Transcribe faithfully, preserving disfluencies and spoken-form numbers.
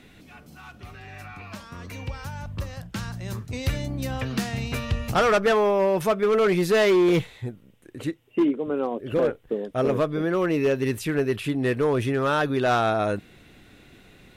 Allora abbiamo Fabio Meloni, ci sei? Ci... Sì, come no, certo, allora certo. Fabio Meloni della direzione del Cine Nuovo Cinema Aquila.